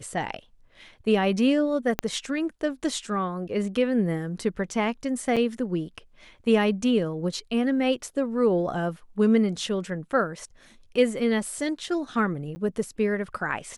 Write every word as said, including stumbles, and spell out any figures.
say. The ideal that the strength of the strong is given them to protect and save the weak, the ideal which animates the rule of women and children first, is in essential harmony with the spirit of Christ.